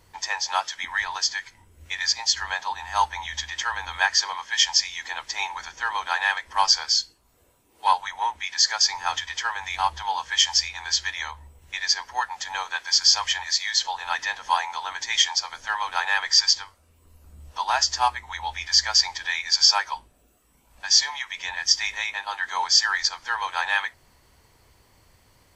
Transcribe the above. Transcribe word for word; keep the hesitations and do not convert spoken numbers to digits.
tends not to be realistic. It is instrumental in helping you to determine the maximum efficiency you can obtain with a thermodynamic process. While we won't be discussing how to determine the optimal efficiency in this video, it is important to know that this assumption is useful in identifying the limitations of a thermodynamic system. The last topic we will be discussing today is a cycle. Assume you begin at state A and undergo a series of thermodynamic